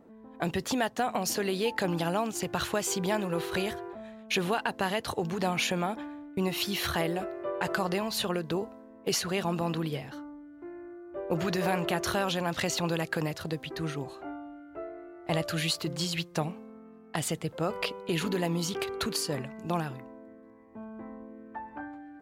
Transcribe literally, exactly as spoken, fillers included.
Un petit matin ensoleillé comme l'Irlande sait parfois si bien nous l'offrir, je vois apparaître au bout d'un chemin une fille frêle, accordéon sur le dos et sourire en bandoulière. Au bout de vingt-quatre heures, j'ai l'impression de la connaître depuis toujours. Elle a tout juste dix-huit ans, à cette époque, et joue de la musique toute seule, dans la rue.